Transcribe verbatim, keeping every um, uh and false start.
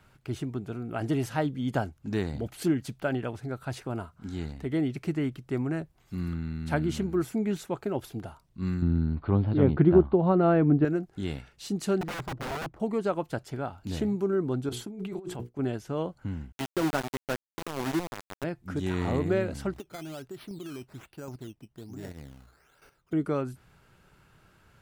계신 분들은 완전히 사이비 이단, 네. 몹쓸 집단이라고 생각하시거나 예. 대개는 이렇게 돼 있기 때문에 음. 자기 신분을 숨길 수밖에 없습니다. 음, 그런 사정이 예, 그리고 있다. 또 하나의 문제는 예. 신천지에서 포교 작업 자체가 네. 신분을 먼저 숨기고 접근해서 음. 일정 단계까지 올린 다음에 그 예. 다음에 설득 가능할 때 신분을 노출시키라고 돼 있기 때문에 네. 그러니까